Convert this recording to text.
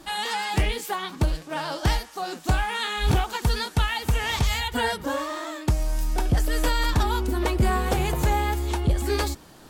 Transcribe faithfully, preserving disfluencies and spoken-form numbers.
일상 불러의 불편함 녹아쓰는 fight for everyone. Yes, it's all open and got it set. Yes, no